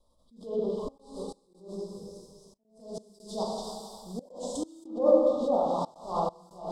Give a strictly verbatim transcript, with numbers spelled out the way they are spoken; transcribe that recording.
He gave a question to Elizabeth and says to Jack, what do you want to hear about Father?